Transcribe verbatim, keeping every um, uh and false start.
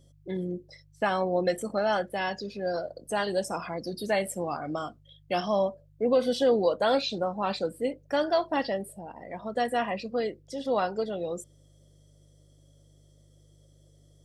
嗯，像我每次回老家，就是家里的小孩儿就聚在一起玩儿嘛。然后，如果说是我当时的话，手机刚刚发展起来，然后大家还是会就是玩各种游戏。